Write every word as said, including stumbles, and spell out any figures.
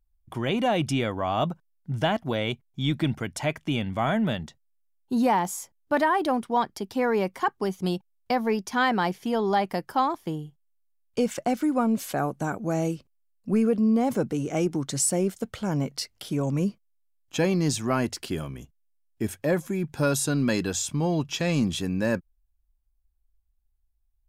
Great idea, Rob. That way, you can protect the environment. Yes, but I don't want to carry a cup with me every time I feel like a coffee. If everyone felt that way, we would never be able to save the planet, Kiyomi. Jane is right, Kiyomi. If every person made a small change in their